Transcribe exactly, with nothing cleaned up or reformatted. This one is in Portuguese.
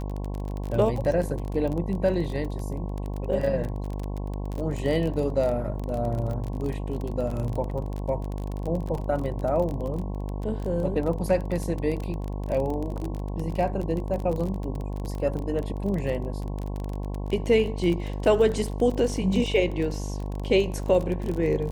É bem interessante, porque ele é muito inteligente, assim. É um gênio do, da, da, do estudo da comportamental humano. Uhum. Só que ele não consegue perceber que é o psiquiatra dele que tá causando tudo. O psiquiatra dele é tipo um gênio, assim. Entendi. Então, uma disputa assim de gênios. Quem descobre primeiro?